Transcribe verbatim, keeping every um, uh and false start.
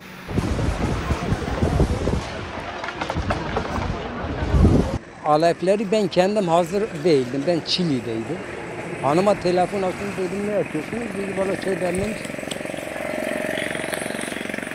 Aletleri ben kendim hazır değildim. Ben Çili'deydim. Hanıma telefon açtım, dedim ne yapıyorsunuz? Dedi bana şey denmemiş.